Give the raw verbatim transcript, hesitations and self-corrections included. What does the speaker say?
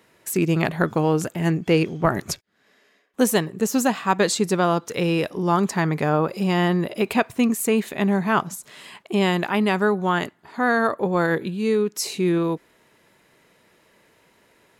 succeeding at her goals, and they weren't. Listen, this was a habit she developed a long time ago, and it kept things safe in her house. And I never want her or you to